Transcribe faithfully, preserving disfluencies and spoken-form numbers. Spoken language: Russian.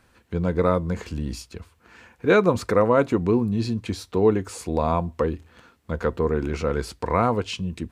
виноградных листьев. Рядом с кроватью был низенький столик с лампой, на которой лежали справочники,